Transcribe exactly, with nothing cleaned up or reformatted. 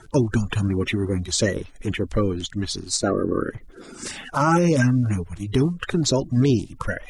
"Oh, don't tell me what you were going to say," interposed Missus Sowerberry. "I am nobody. Don't consult me, pray."